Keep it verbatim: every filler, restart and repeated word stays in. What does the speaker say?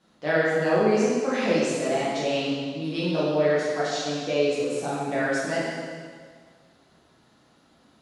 "There is no reason for haste," said Aunt Jane, meeting the lawyer's questioning gaze with some embarrassment.